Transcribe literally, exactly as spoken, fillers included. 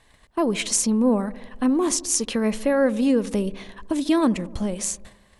I wish to see more. I must secure a fairer view of the, of yonder place.